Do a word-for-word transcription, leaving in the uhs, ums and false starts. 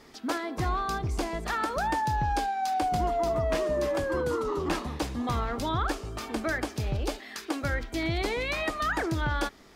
My dog says ah woo. Marwa, birthday, birthday, Marwa.